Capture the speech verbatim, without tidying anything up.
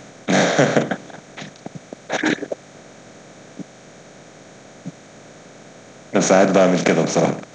بس ساعات بعمل كده بصراحة.